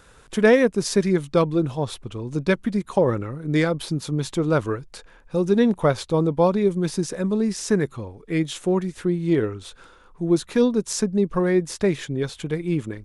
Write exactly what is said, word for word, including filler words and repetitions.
Today at the City of Dublin Hospital, the Deputy Coroner, in the absence of Mister Leverett, held an inquest on the body of Missus Emily Sinico, aged forty-three years, who was killed at Sydney Parade Station yesterday evening.